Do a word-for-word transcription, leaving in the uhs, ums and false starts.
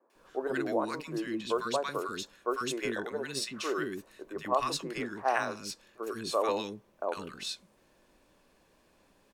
We're going to be walking through just verse by verse, First Peter, and we're going to see truth that the Apostle Peter has for his fellow elders.